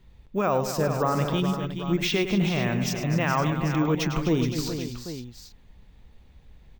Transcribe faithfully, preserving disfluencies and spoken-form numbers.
Well, said Ronicky, we've shaken hands, and now you can do what you please.